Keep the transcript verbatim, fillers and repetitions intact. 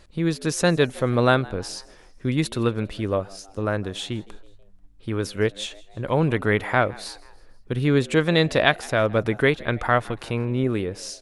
He was descended from Melampus, who used to live in Pylos, the land of sheep. He was rich and owned a great house, but he was driven into exile by the great and powerful king Neleus.